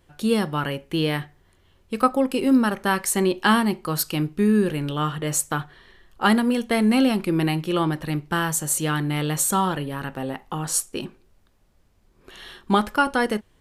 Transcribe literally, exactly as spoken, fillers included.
Kievaritie, joka kulki ymmärtääkseni Äänekosken Pyyrinlahdesta aina miltei neljänkymmenen kilometrin päässä sijainneelle Saarijärvelle asti. Matkaa taitettiin